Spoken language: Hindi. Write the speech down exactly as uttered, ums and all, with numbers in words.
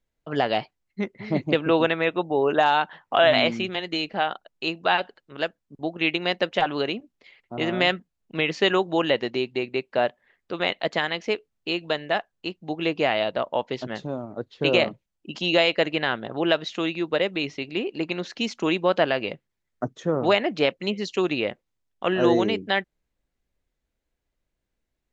अब लगा है। जब लोगों ने मेरे को बोला, और ऐसे ही हम्म। मैंने देखा एक बात, मतलब बुक रीडिंग मैं तब चालू करी, जैसे हाँ। मैं, मेरे से लोग बोल रहे थे देख देख देख कर, तो मैं अचानक से, एक बंदा एक बुक लेके आया था ऑफिस में, अच्छा अच्छा। ठीक है, इकिगाई करके नाम है, वो लव स्टोरी के ऊपर है बेसिकली, लेकिन उसकी स्टोरी बहुत अलग है। अच्छा। वो है ना, जैपनीज स्टोरी है, और अरे। लोगों ने इतना